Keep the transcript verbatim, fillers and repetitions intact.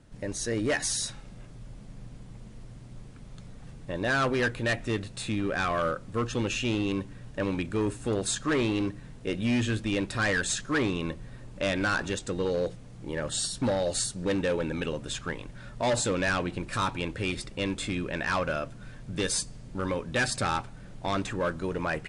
and say yes. And now we are connected to our virtual machine, and when we go full screen, it uses the entire screen and not just a little, you know, small window in the middle of the screen. Also, now we can copy and paste into and out of this remote desktop onto our GoToMyPC